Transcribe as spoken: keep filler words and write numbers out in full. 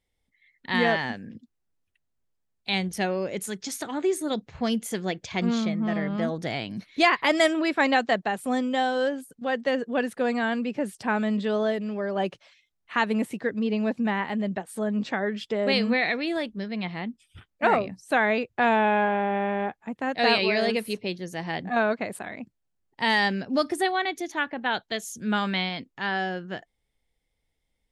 Yep. Um, and so it's like just all these little points of like tension mm-hmm. that are building. Yeah. And then we find out that Beslan knows what the, what is going on because Tom and Julian were like having a secret meeting with Matt, and then Beslan charged in. Wait, where are we like moving ahead? Where oh, sorry. Uh, I thought oh, that yeah, was... you're like a few pages ahead. Oh, okay. Sorry. Um, well, because I wanted to talk about this moment of